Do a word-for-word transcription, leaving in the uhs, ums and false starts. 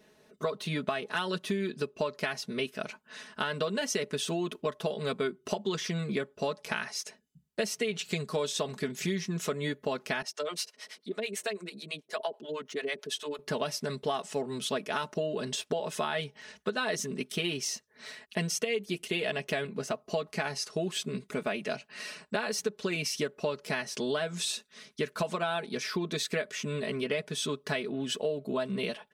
brought to you by Alitu, the podcast maker. And on this episode, we're talking about publishing your podcast. This stage can cause some confusion for new podcasters. You might think that you need to upload your episode to listening platforms like Apple and Spotify, but that isn't the case. Instead, you create an account with a podcast hosting provider. That's the place your podcast lives. Your cover art, your show description, and your episode titles all go in there.